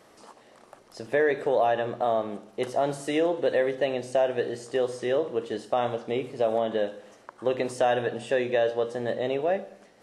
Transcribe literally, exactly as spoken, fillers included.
It's a very cool item. Um, it's unsealed, but everything inside of it is still sealed, which is fine with me because I wanted to look inside of it and show you guys what's in it anyway.